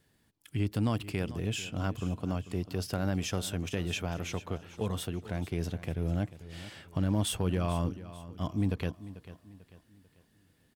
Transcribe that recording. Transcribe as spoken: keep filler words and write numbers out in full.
Ugye itt a nagy kérdés, a háborúnak a nagy tétje, az talán nem is az, hogy most egyes városok orosz vagy ukrán kézre kerülnek, hanem az, hogy a, a mind a kett,